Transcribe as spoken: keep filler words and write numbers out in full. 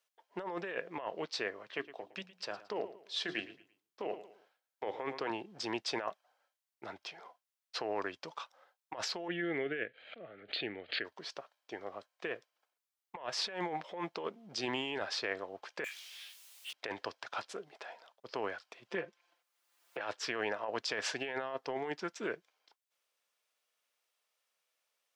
なのでまあ落合は結構ピッチャーと守備ともう本当に地道ななんていうの走塁とか、まあ、そういうのであのチームを強くしたっていうのがあって、まあ、試合も本当地味な試合が多くていってん取って勝つみたいなことをやっていて、いや強いな落合すげえなと思いつつ、